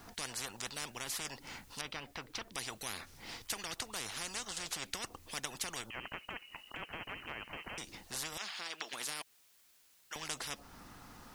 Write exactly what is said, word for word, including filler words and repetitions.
toàn diện Việt Nam-Brazil ngày càng thực chất và hiệu quả, trong đó thúc đẩy hai nước duy trì tốt hoạt động trao đổi giữa hai bộ ngoại giao, động lực hợp